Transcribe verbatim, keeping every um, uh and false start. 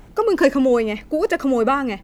ก็มึงเคยขโมยไงกูก็จะขโมยบ้างไง